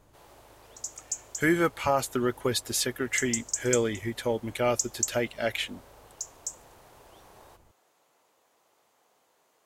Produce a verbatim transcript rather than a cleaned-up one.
Hoover passed the request to Secretary Hurley, who told MacArthur to take action.